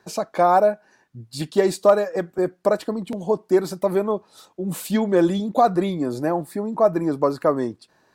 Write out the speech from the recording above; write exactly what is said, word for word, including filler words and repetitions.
essa cara de que a história é, é praticamente um roteiro, você tá vendo um filme ali em quadrinhos, né? Um filme em quadrinhos, basicamente.